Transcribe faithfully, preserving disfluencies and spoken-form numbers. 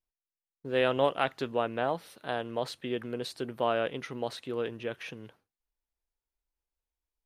They are not active by mouth and must be administered via intramuscular injection.